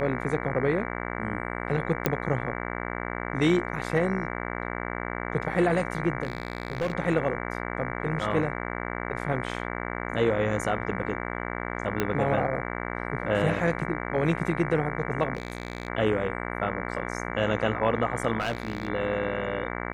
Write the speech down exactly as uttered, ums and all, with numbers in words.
الفيزياء الكهربائيه مم. انا كنت بكرهها. ليه؟ عشان كنت بحل عليها كتير جدا وبرضه احل غلط. طب ايه المشكله؟ اه ما تفهمش. ايوه ايوه ساعات بتبقى كده، ساعات بتبقى كده فعلا. ما فيها آه. حاجات كتير، قوانين كتير جدا وحاجات بتتلخبط. ايوه ايوه فاهمك خالص. انا كان الحوار ده حصل معايا في ال-